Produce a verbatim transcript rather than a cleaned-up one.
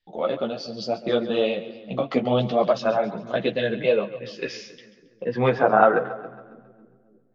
poco, ¿eh? Con esa sensación de en cualquier momento va a pasar algo, no hay que tener miedo, es, es, es muy desagradable.